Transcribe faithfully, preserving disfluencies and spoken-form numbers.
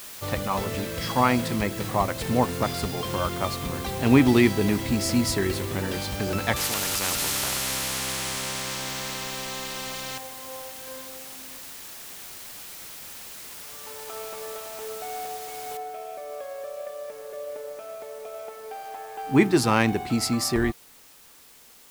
technology, trying to make the products more flexible for our customers. And we believe the new P C series of printers is an excellent example of that. We've designed the P C series